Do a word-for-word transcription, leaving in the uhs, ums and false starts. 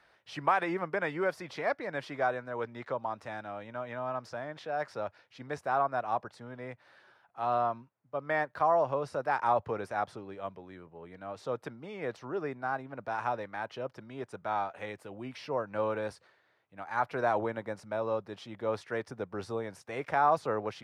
she might have even been a U F C champion if she got in there with Nico Montano. You know, you know what I'm saying, Shaq? So she missed out on that opportunity. Um, but, man, Karol Rosa, that output is absolutely unbelievable, you know. So, to me, it's really not even about how they match up. To me, it's about, hey, it's a week short notice. You know, after that win against Melo, did she go straight to the Brazilian steakhouse, or was she